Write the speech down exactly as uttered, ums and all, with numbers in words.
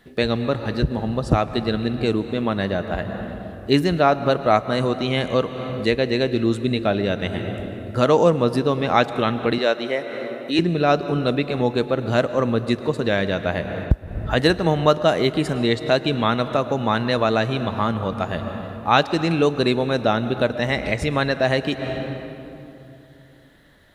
पैगंबर हजरत मोहम्मद साहब के जन्मदिन के रूप में माना जाता है। इस दिन रात भर प्रार्थनाएं होती हैं और जगह जगह जुलूस भी निकाले जाते हैं। घरों और मस्जिदों में आज कुरान पढ़ी जाती है। ईद मिलाद उन नबी के मौके पर घर और मस्जिद को सजाया जाता है। हजरत मोहम्मद का एक ही संदेश था कि मानवता को मानने वाला ही महान होता है। आज के दिन लोग गरीबों में दान भी करते हैं। ऐसी मान्यता है कि